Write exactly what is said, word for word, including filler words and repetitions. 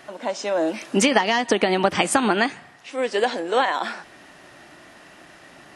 有冇看新聞？唔知大家最近有冇睇新聞呢？是不是覺得很亂啊？